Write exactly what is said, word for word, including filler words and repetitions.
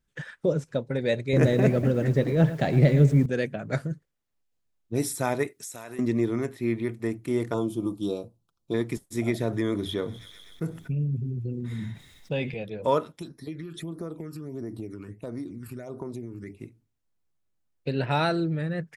बस कपड़े पहन के नए नए कपड़े पहन के चलेगा और खाई आए उसकी तरह खाना। भाई सारे सारे इंजीनियरों ने थ्री इडियट देख के ये काम शुरू किया है, तो किसी की शादी में घुस जाओ। हम्म हम्म, हम्म, सही कह रहे हो। और थ्री इडियट छोड़ के और कौन सी मूवी देखी है तूने अभी फिलहाल, कौन सी मूवी देखी? फिलहाल मैंने